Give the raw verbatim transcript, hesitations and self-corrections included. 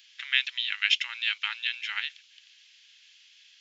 Recommend me a restaurant near Banyan Drive.